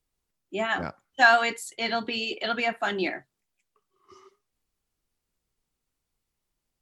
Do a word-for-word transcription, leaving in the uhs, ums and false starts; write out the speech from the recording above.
Yeah. yeah. So it's, it'll be, it'll be a fun year.